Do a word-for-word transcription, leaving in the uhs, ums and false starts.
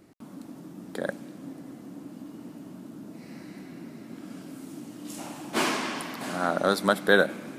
Okay. Ah, that was much better.